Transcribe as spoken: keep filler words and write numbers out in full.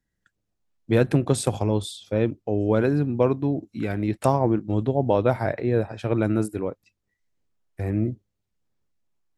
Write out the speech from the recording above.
بيقدم قصة وخلاص، فاهم؟ هو لازم برضو يعني يطعم الموضوع بقضايا حقيقية شغلة الناس دلوقتي، فاهمني؟